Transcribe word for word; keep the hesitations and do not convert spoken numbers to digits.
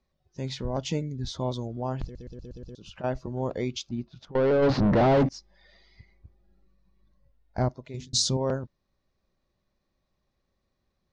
Thanks for watching. This was Omar. Subscribe for more H D tutorials and guides. Application Store.